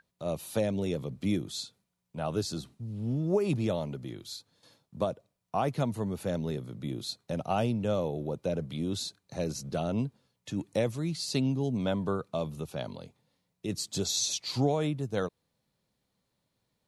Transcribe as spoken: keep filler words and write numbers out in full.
a family of abuse. Now, this is way beyond abuse, but I come from a family of abuse, and I know what that abuse has done to every single member of the family. It's destroyed their